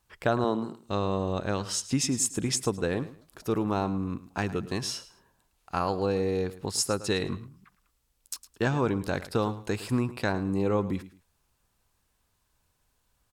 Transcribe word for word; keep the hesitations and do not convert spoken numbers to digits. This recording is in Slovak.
Canon uh, E O S tisíctristo D, ktorú mám aj dodnes, ale v podstate ja hovorím takto, technika nerobí